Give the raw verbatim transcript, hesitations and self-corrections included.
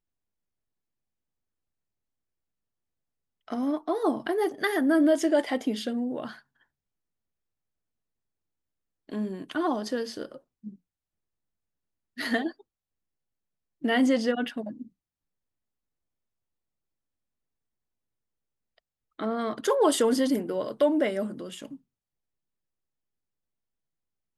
哦哦，哎，那那那那这个还挺生物啊。嗯，哦，确实，南极只有宠物。嗯，中国熊其实挺多的，东北有很多熊。